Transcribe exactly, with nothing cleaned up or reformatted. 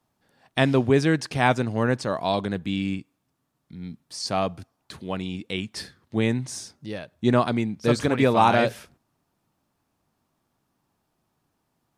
And the Wizards, Cavs, and Hornets are all going to be sub twenty-eight wins. Yeah. You know, I mean, there's going to be a lot of...